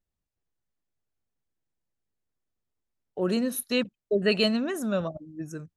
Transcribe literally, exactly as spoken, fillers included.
Uranüs diye bir gezegenimiz mi var bizim?